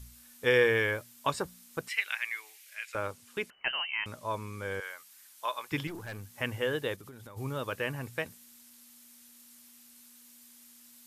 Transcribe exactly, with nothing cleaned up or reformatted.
Øh, og så fortæller han jo altså frit om, øh, om det liv, han, han havde der i begyndelsen af århundredet, hvordan han fandt